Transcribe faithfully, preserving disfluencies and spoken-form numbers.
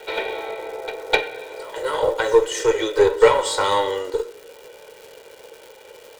And now I'm going to show you the brown sound